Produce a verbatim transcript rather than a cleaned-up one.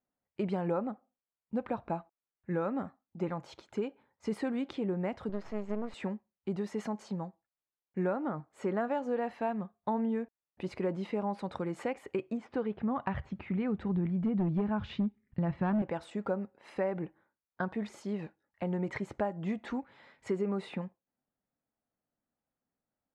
Eh bien l'homme ne pleure pas. L'homme, dès l'Antiquité, c'est celui qui est le maître de ses émotions et de ses sentiments. L'homme, c'est l'inverse de la femme, en mieux, puisque la différence entre les sexes est historiquement articulée autour de l'idée de hiérarchie. La femme est perçue comme faible, impulsive, elle ne maîtrise pas du tout ses émotions.